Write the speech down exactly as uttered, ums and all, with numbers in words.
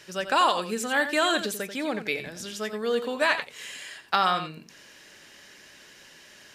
He was like, oh, he's an archaeologist like you want to be. And it was just like a really cool guy. Um,